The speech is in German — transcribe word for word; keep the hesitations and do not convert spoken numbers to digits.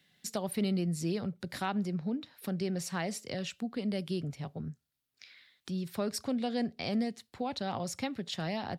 daraufhin in den See und begraben den Hund, von dem es heißt, er spuke in der Gegend herum. Die Volkskundlerin Annette Porter aus Cambridgeshire